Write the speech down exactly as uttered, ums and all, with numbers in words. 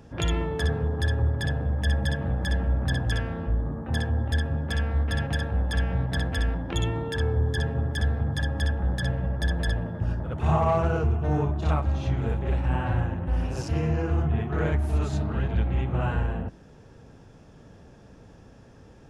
And a part of the pork chop that you left behind has given me breakfast and rendered me blind.